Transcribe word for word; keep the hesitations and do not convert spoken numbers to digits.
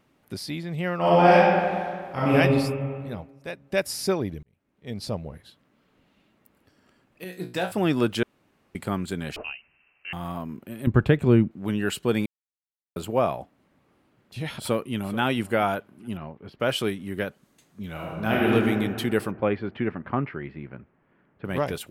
the season here and all that. I mean, I just, you know, that that's silly to me in some ways. It definitely legit becomes an issue, um, and particularly when you're splitting as well. Yeah. So, you know, so, now you've got, you know, especially you got, you know, now you're living in two different places, two different countries even to make right. this work.